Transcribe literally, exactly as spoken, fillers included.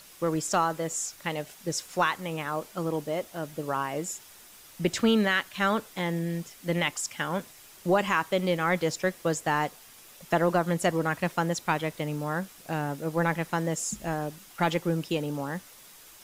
where we saw this kind of this flattening out a little bit of the rise. Between that count and the next count, what happened in our district was that the federal government said, we're not going to fund this project anymore. Uh, we're not going to fund this uh, Project Roomkey anymore.